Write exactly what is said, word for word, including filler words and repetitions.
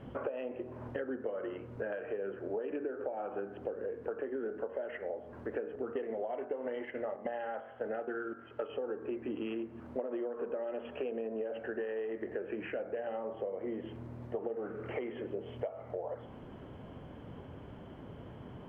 thank everybody that has raided their closets, particularly the professionals, because we're getting a lot of donation on masks and other assorted P P E. One of the orthodontists came in yesterday because he shut down, so he's delivered cases of stuff for us.